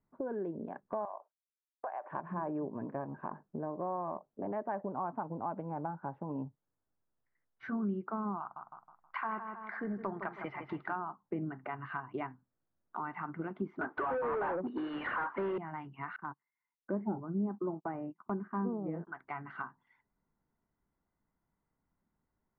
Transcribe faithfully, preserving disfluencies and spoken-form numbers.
เพื่อนอะไรอย่างเงี้ยก็ก็แอบท้าทายอยู่เหมือนกันค่ะแล้วก็ไม่แน่ใจคุณออยฝั่งคุณออยเป็นไงบ้างคะช่วงนี้ช่วงนี้ก็ถ้าขึ้นตรงกับเศรษฐกิจก็เป็นเหมือนกันค่ะอย่างออยทำธุรกิจส่วนตัวก็แบบมีคาเฟ่อะไรอย่างเงี้ยค่ะก็ถือว่าเงียบลงไปค่อนข้างอืมเยอะเหมือนกันค่ะ